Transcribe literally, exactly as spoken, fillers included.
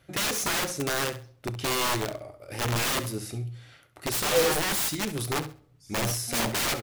interessantes, né, do que remédios, assim, porque são nocivos, né, mas saudáveis.